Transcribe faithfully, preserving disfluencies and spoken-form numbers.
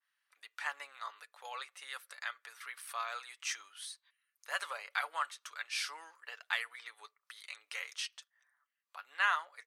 depending on the quality of the M P three file you choose. That way I wanted to ensure that I really would be engaged. But now it